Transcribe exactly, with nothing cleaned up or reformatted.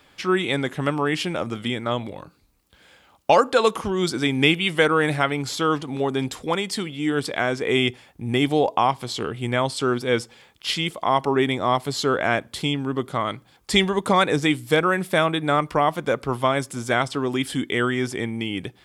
and the commemoration of the Vietnam War. Art de la Cruz is a Navy veteran, having served more than twenty-two years as a naval officer. He now serves as Chief Operating Officer at Team Rubicon. Team Rubicon is a veteran-founded nonprofit that provides disaster relief to areas in need.